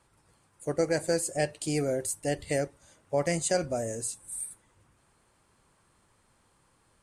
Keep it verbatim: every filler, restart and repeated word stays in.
Photographers add keywords that help potential buyers.